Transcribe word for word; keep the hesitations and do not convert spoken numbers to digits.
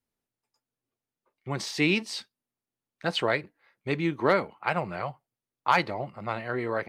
You want seeds? That's right. Maybe you grow. I don't know. I don't. I'm not an area where I